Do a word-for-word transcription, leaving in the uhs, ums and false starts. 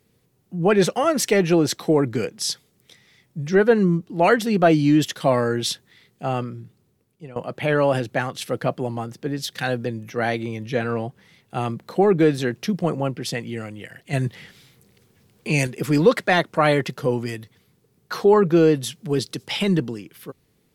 What is on schedule is core goods, driven largely by used cars. Um, you know, apparel has bounced for a couple of months, but it's kind of been dragging in general. Um, core goods are two point one percent year on year. And, and if we look back prior to COVID, core goods was dependably for